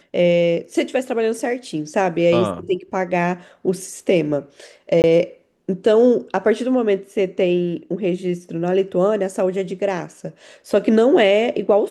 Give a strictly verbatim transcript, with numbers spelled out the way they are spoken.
É, se você estivesse trabalhando certinho, sabe? Aí você Ah, tem que pagar o sistema. É, então, a partir do momento que você tem um registro na Lituânia, a saúde é de graça. Só que não é igual